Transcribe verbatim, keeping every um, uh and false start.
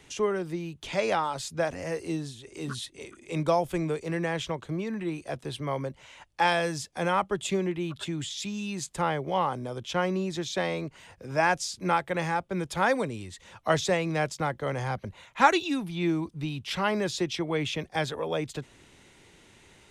sort of the chaos that is is engulfing the international community at this moment as an opportunity to seize Taiwan. Now, the Chinese are saying that's not going to happen. The Taiwanese are saying that's not going to happen. How do you view the China situation as it relates to